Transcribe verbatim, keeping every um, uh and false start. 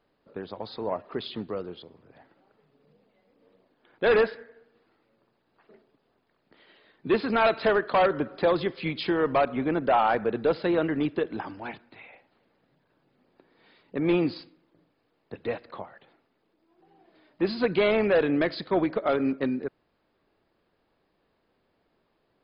There's also our Christian brothers over there. There it is. This is not a tarot card that tells your future about you're going to die, but it does say underneath it, La Muerte. It means the death card. This is a game that in Mexico, we uh, in, in